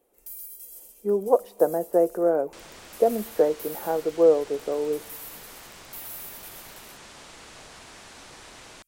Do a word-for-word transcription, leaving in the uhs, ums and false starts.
You'll watch them as they grow, demonstrating how the world is always